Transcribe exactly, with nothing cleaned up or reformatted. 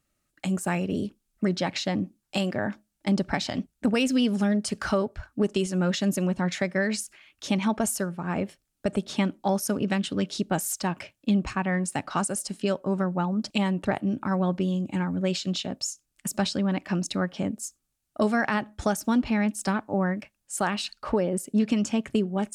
anxiety, rejection, anger, and depression. The ways we've learned to cope with these emotions and with our triggers can help us survive, but they can also eventually keep us stuck in patterns that cause us to feel overwhelmed and threaten our well-being and our relationships, especially when it comes to our kids. Over at plus one parents dot org slash quiz, you can take the What's